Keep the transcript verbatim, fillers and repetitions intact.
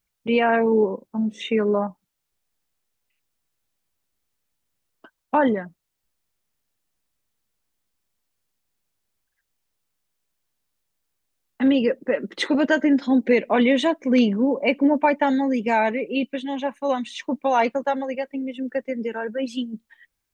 Criar o- a mochila. Olha, amiga, pe- desculpa estar-te a interromper. Olha, eu já te ligo. É que o meu pai está-me a ligar e depois nós já falamos. Desculpa lá, é que ele está-me a ligar, tenho mesmo que atender. Olha, beijinho.